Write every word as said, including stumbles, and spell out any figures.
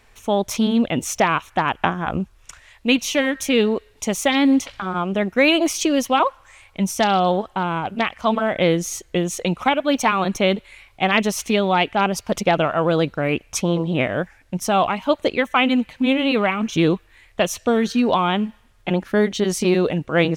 full team and staff that um, made sure to to send um, their greetings to you as well. And so uh, Matt Comer is is incredibly talented, and I just feel like God has put together a really great team here. And so I hope that you're finding the community around you that spurs you on and encourages you and brings